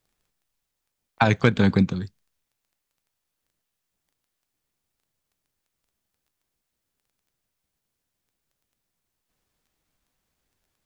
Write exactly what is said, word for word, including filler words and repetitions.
Ah, cuéntame, cuéntame.